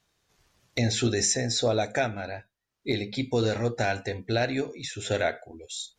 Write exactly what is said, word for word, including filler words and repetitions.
En su descenso a la Cámara, el equipo derrota al Templario y sus oráculos.